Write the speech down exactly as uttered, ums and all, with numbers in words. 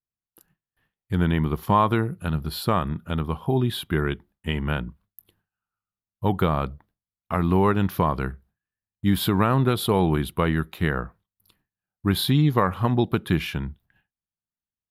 In the name of the Father, and of the Son, and of the Holy Spirit. Amen. O God, our Lord and Father, you surround us always by your care. Receive our humble petition,